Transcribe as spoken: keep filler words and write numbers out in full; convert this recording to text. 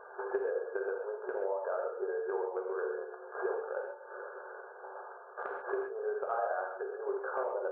citizens can walk out of the door liberated, feel good. I asked if it would come